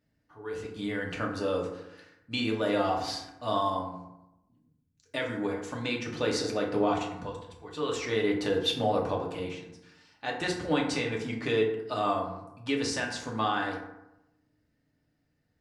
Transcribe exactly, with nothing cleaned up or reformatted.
horrific year in terms of media layoffs um, everywhere, from major places like the Washington Post and Sports Illustrated to smaller publications. At this point, Tim, if you could um, give a sense for my